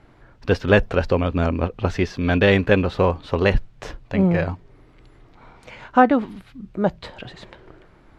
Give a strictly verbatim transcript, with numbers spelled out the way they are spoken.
desto lättare står man ut med rasism. Men det är inte ändå så, så lätt, tänker mm. jag. Har du mött rasism?